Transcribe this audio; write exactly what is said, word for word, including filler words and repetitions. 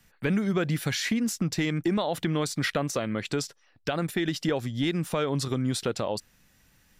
Wenn du über die verschiedensten Themen immer auf dem neuesten Stand sein möchtest, dann empfehle ich dir auf jeden Fall unsere Newsletter aus.